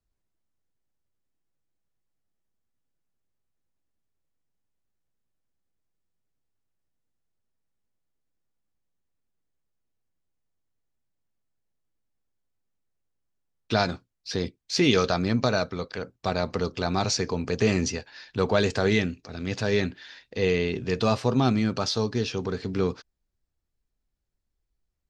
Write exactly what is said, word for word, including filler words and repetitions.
Claro, sí. Sí, o también para, procla- para proclamarse competencia, lo cual está bien, para mí está bien. Eh, de todas formas, a mí me pasó que yo, por ejemplo,